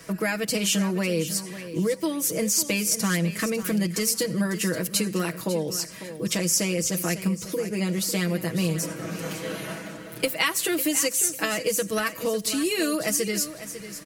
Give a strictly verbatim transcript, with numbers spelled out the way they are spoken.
of gravitational waves, ripples in space-time coming from the distant merger of two black holes, which I say as if I completely understand what that means. If astrophysics uh, is a black hole to you, as it is